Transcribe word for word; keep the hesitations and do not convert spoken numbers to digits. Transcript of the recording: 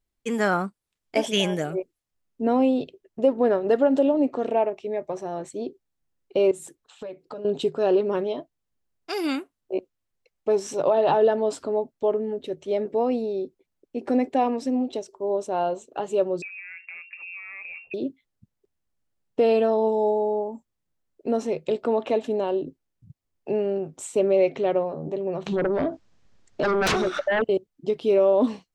Lindo, es lindo. Bastante. No, y de, bueno, de pronto lo único raro que me ha pasado así es, fue con un chico de Alemania. Ujú. eh, Pues o- hablamos como por mucho tiempo y, y conectábamos en muchas cosas, hacíamos, pero no sé, él como que al final mm, se me declaró de alguna forma. Él me dijo, "Oye, yo quiero